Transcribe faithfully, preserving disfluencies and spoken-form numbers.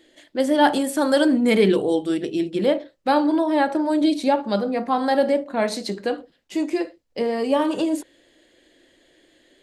Mesela insanların nereli olduğuyla ilgili. Ben bunu hayatım boyunca hiç yapmadım. Yapanlara da hep karşı çıktım. Çünkü e, yani